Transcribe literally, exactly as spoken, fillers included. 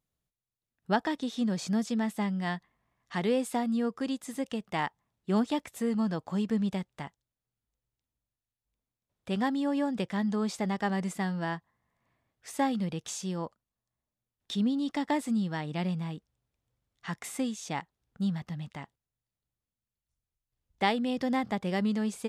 若き日の篠島さんが春江さんに送り続けたよんひゃくつうもの恋文だった。手紙を読んで感動した中丸さんは、夫妻の歴史を君に書かずにはいられない白水社にまとめた。題名となった手紙の一節